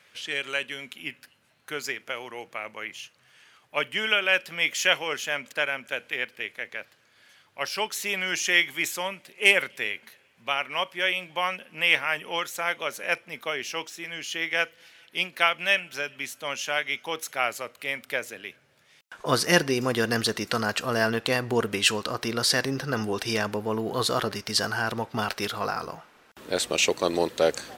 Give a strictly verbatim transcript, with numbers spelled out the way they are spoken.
sér legyünk itt Közép-Európába is. A gyűlölet még sehol sem teremtett értékeket. A sokszínűség viszont érték, bár napjainkban néhány ország az etnikai sokszínűséget inkább nemzetbiztonsági kockázatként kezeli. Az Erdélyi Magyar Nemzeti Tanács alelnöke Borbély Zsolt Attila szerint nem volt hiába való az aradi tizenhármak mártír halála. Ezt már sokan mondták,